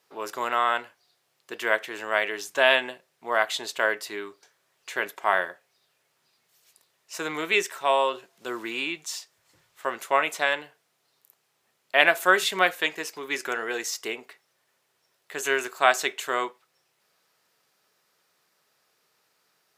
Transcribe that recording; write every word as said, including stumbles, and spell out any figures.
what was going on. The directors and writers. Then more action started to transpire. So the movie is called The Reeds from twenty ten. And at first you might think this movie is going to really stink, because there's a classic trope